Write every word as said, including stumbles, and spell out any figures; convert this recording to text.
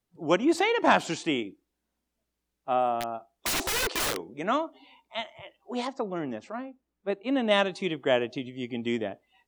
what do you say to Pastor Steve? Uh, thank you, you know? And, and we have to learn this, right? But in an attitude of gratitude, if you can do that.